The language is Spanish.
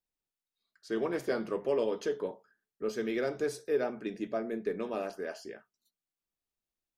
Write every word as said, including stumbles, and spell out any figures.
Según este antropólogo checo, los emigrantes eran principalmente nómadas de Asia.